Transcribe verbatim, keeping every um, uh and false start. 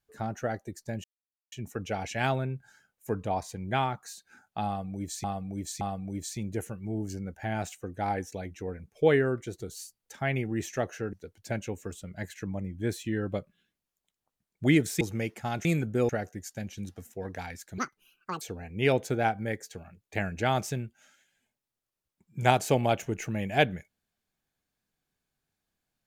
contract extension for Josh Allen, for Dawson Knox. Um, we've seen um, we've seen um, we've seen different moves in the past for guys like Jordan Poyer, just a tiny restructure, the potential for some extra money this year. But we have seen make contract the bill contract extensions before guys come. Siran Neal to that mix, to run Taron Johnson. Not so much with Tremaine Edmonds.